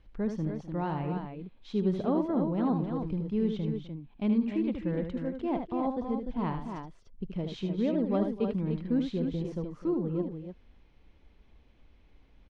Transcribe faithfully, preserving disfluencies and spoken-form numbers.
person's bride, she was overwhelmed with confusion, and entreated her to forget all that had passed, because she really was ignorant who she had been so cruelly